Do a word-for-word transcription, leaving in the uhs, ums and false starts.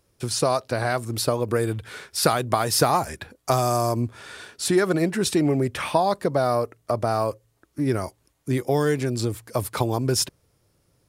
have sought to have them celebrated side by side. Um, so you have an interesting, when we talk about, about you know, the origins of, of Columbus,